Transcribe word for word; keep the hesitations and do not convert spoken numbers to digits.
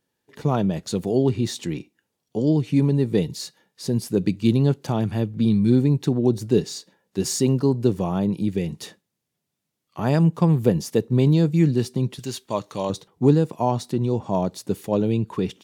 climax of all history, all human events since the beginning of time have been moving towards this, the single divine event. I am convinced that many of you listening to this podcast will have asked in your hearts the following question.